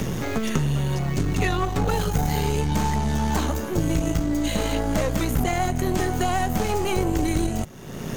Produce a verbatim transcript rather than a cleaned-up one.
You will think of me every second of every minute.